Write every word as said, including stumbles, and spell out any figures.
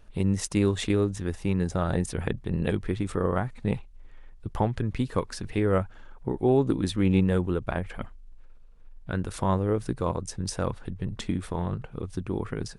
In the steel shields of Athena's eyes there had been no pity for Arachne. The pomp and peacocks of Hera were all that was really noble about her, and the father of the gods himself had been too fond of the daughters